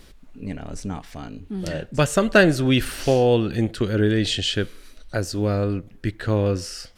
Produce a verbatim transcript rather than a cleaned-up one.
you know, it's not fun. Mm. But but sometimes we fall into a relationship as well because